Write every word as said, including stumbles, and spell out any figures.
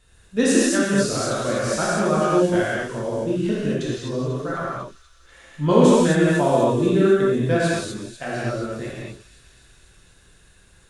This is emphasized by a psychological factor called the hypnotism of the crowd. Most men follow a leader in investments as another thing.